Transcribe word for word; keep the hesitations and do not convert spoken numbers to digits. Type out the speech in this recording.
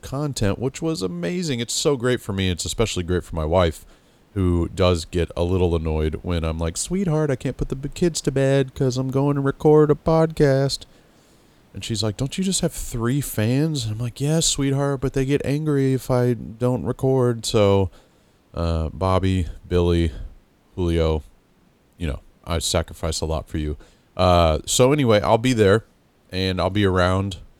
content, which was amazing. It's so great for me. It's especially great for my wife, who does get a little annoyed when I'm like, sweetheart, I can't put the kids to bed because I'm going to record a podcast. And she's like, don't you just have three fans? And I'm like, yes, sweetheart, but they get angry if I don't record. So uh, Bobby, Billy, Julio, you know, I sacrifice a lot for you. Uh, so anyway, I'll be there and I'll be around